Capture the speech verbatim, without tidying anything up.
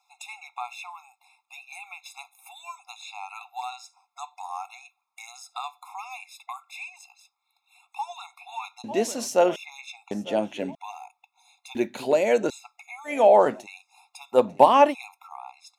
Continue by showing the image that formed the shadow was the body is of Christ or Jesus. Paul employed the disassociation conjunction to declare the superiority to the body of Christ